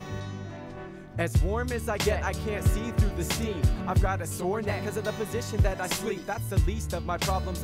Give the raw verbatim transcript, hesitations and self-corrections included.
As warm as I get, I can't see through the steam. I've got a sore neck because of the position that I sleep. That's the least of my problems.